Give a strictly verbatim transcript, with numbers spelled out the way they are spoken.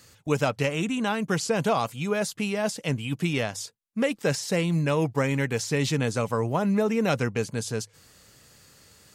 with up to eighty-nine percent off U S P S and U P S. Make the same no-brainer decision as over one million other businesses.